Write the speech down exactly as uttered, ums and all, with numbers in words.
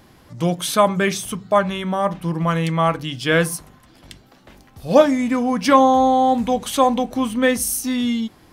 doksan beş Super Neymar. Durma Neymar diyeceğiz. Haydi hocam. doksan dokuz Messi.